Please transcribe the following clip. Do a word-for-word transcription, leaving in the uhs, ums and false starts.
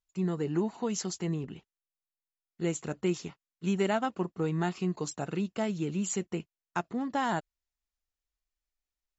sino de lujo y sostenible. La estrategia, liderada por Proimagen Costa Rica y el I C T, apunta a